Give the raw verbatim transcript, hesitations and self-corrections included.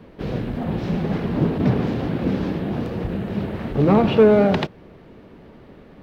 Наше